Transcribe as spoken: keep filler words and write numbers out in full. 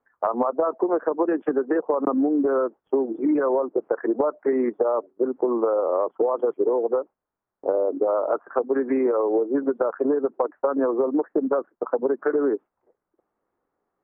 ماده کوم خبره چې د دې خو نه موږ څوک زی اول ته تقریبات کوي دا بالکل اسواده دروغ ده دا خبرې دی وزیر د داخلي د پاکستان یو ځل مخکې دا خبرې کړې وي